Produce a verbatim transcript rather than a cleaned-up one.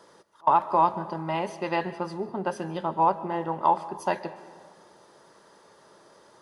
Frau Abgeordnete Maes, wir werden versuchen, das in Ihrer Wortmeldung aufgezeigte